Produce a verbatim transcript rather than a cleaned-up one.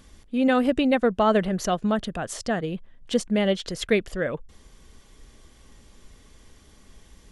You know, Hippie never bothered himself much about study, just managed to scrape through.